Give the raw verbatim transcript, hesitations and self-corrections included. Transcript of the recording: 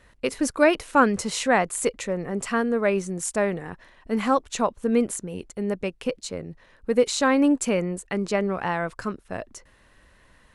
It was great fun to shred citron and tan the raisin stoner and help chop the mincemeat in the big kitchen, with its shining tins and general air of comfort.